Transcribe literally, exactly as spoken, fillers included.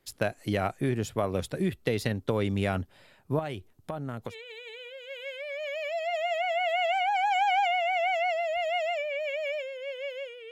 ja Yhdysvalloista yhteisen toimijan vai pannaanko